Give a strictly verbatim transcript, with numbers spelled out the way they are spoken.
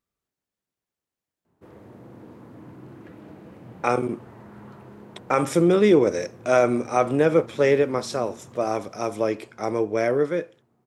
I'm I'm familiar with it. Um, I've never played it myself, but I've I've like I'm aware of it.